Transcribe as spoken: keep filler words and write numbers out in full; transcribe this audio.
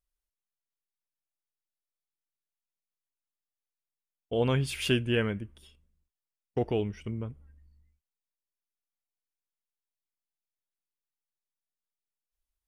Ona hiçbir şey diyemedik. Şok olmuştum ben.